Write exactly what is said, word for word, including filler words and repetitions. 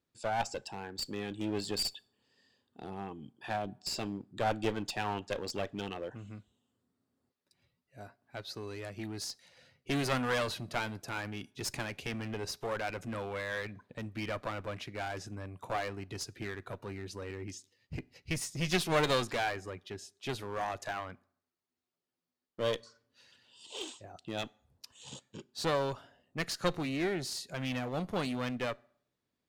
fast at times. Man, he was just um, had some God-given talent that was like none other. Mm-hmm. Yeah, absolutely. Yeah, he was he was on rails from time to time. He just kind of came into the sport out of nowhere and, and beat up on a bunch of guys, and then quietly disappeared a couple of years later. He's he, he's he's just one of those guys, like just just raw talent. Right. Yeah. Yeah. So next couple of years, I mean, at one point you end up